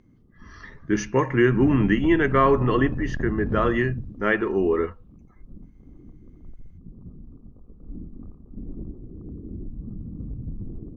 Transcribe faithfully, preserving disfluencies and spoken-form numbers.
De sportlju wûnen de iene gouden Olympyske medalje nei de oare.